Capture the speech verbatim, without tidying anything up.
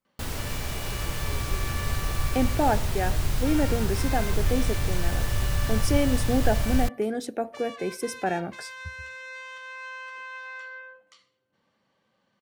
Empaatia, võime tunda seda, mida teised tunnevad, on see, mis muudab mõned teenusepakkujad teistest paremaks.